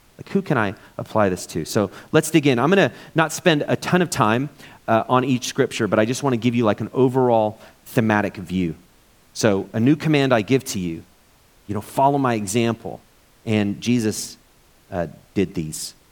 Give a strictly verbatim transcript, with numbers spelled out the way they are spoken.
Like, who can I apply this to? So let's dig in. I'm going to not spend a ton of time uh, on each scripture, but I just want to give you like an overall thematic view. So a new command I give to you, you know, follow my example. And Jesus uh, did these.